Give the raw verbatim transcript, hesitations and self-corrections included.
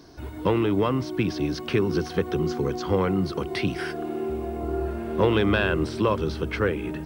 Only one species kills its victims for its horns or teeth. Only man slaughters for trade.